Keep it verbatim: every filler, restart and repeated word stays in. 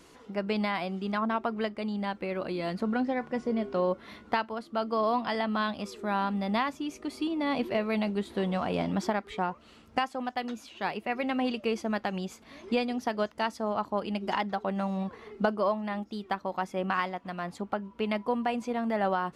gabi na, and hindi na ako nakapag-vlog kanina, pero ayan, sobrang sarap kasi nito. Tapos, bagoong alamang is from Nanasi's Kusina. If ever na gusto nyo, ayan, masarap siya. Kaso, matamis siya. If ever na mahilig kayo sa matamis, yan yung sagot. Kaso, ako, inag-a-add ako nung bagoong ng tita ko kasi maalat naman. So, pag pinag-combine silang dalawa,